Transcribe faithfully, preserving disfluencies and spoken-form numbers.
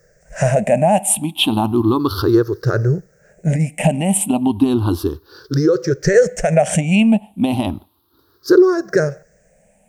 ההגנה העצמית שלנו לא מחייב אותנו להיכנס למודל הזה, להיות יותר תנכיים מהם. זה לא האתגר.